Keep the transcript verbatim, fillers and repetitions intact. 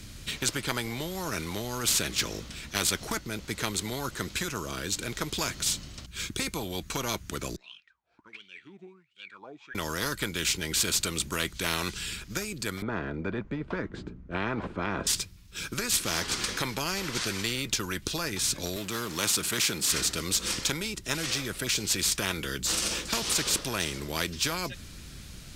is becoming more and more essential as equipment becomes more computerized and complex. People will put up with a lot, but when the heating, ventilation, or air conditioning systems break down, they demand that it be fixed, and fast. This fact, combined with the need to replace older, less efficient systems to meet energy efficiency standards, helps explain why job